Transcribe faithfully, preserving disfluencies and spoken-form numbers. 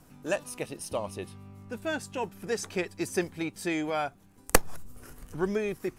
Let's get it started. The first job for this kit is simply to uh, remove the